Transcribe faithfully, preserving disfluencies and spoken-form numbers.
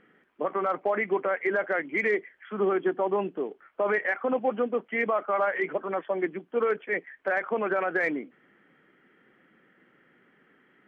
ঘটনার পরই গোটা এলাকা ঘিরে শুরু হয়েছে তদন্ত। তবে এখনো পর্যন্ত কে বা কারা এই ঘটনার সঙ্গে যুক্ত রয়েছে তা এখনো জানা যায়নি।